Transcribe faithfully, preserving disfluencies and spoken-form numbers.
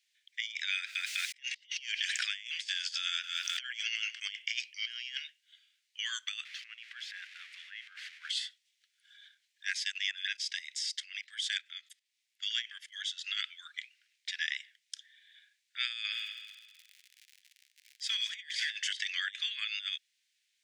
The uh, unit claims is uh, thirty-one point eight million, or about twenty percent of the labor force. That's in the United States. twenty percent of the labor force is not working today. Uh, so here's an interesting article on uh,